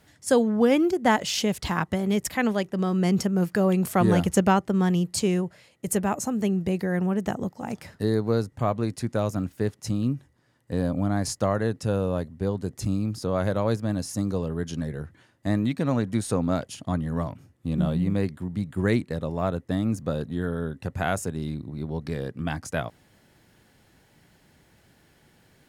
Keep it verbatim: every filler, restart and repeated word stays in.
So when did that shift happen? It's kind of like the momentum of going from yeah. like it's about the money to it's about something bigger. And what did that look like? It was probably two thousand fifteen uh, when I started to like build a team. So I had always been a single originator, and you can only do so much on your own. You know, mm-hmm. you may g- be great at a lot of things, but your capacity will get maxed out.